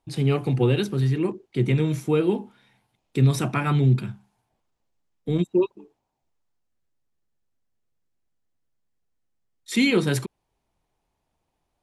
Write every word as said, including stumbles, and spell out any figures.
un señor con poderes, por así decirlo, que tiene un fuego que no se apaga nunca. Un fuego. Sí, o sea, es